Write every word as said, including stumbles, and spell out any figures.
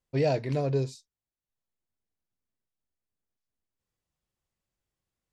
Oh ja, genau das.